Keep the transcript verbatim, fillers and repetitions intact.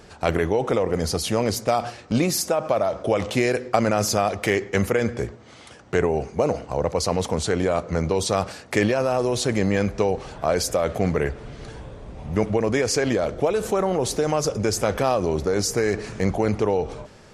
Agregó que la organización está lista para cualquier amenaza que enfrente. Pero bueno, ahora pasamos con Celia Mendoza, que le ha dado seguimiento a esta cumbre. Buenos días, Celia. ¿Cuáles fueron los temas destacados de este encuentro?